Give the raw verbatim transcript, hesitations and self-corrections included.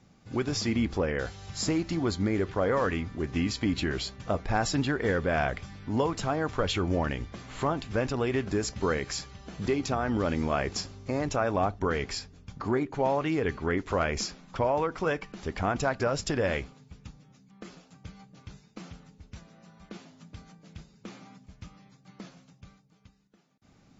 With a C D player, safety was made a priority with these features: a passenger airbag, low tire pressure warning, front ventilated disc brakes, daytime running lights, anti-lock brakes. Great quality at a great price. Call or click to contact us today.